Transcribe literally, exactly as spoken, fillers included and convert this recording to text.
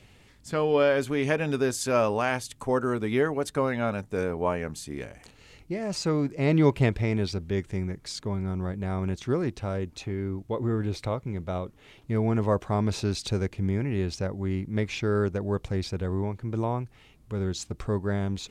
So uh, as we head into this uh, last quarter of the year, what's going on at the Y M C A? Yeah, so annual campaign is a big thing that's going on right now, and it's really tied to what we were just talking about. You know, one of our promises to the community is that we make sure that we're a place that everyone can belong, whether it's the programs